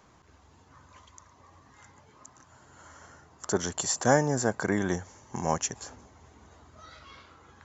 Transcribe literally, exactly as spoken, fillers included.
в таджикистане закрыли мочит